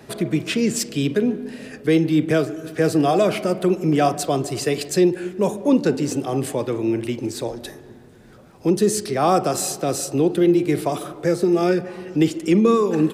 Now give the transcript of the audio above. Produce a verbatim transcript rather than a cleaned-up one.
Die Budgets geben, wenn die Personalausstattung im Jahr zweitausendsechzehn noch unter diesen Anforderungen liegen sollte. Uns ist klar, dass das notwendige Fachpersonal nicht immer und